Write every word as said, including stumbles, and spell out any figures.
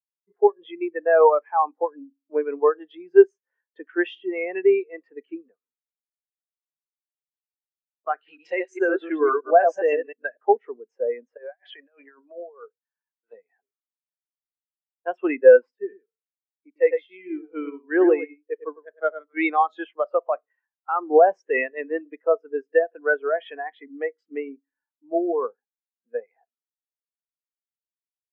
importance you need to know of how important women were to Jesus, to Christianity, and to the kingdom. Like he takes those who are less than, that culture would say, and say, actually, no, you're more than. That's what he does too. He takes you who really, if, we're, if I'm being honest just for myself, like, I'm less than, and then because of his death and resurrection, actually makes me more than.